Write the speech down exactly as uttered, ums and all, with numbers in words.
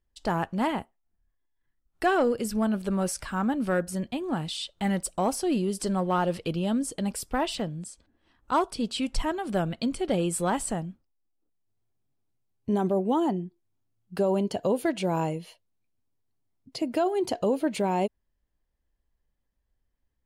dot net. Go is one of the most common verbs in English, and it's also used in a lot of idioms and expressions. I'll teach you ten of them in today's lesson. Number one, go into overdrive. To go into overdrive,